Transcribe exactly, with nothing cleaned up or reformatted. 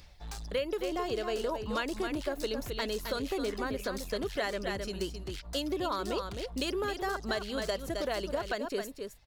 రెండు వేల ఇరవైలో మణికర్ణిక ఫిల్మ్స్ అనే సొంత నిర్మాణ సంస్థను ప్రారంభించింది. ఇందులో ఆమె నిర్మాత మరియు దర్శకురాలిగా పనిచేస్తుంది.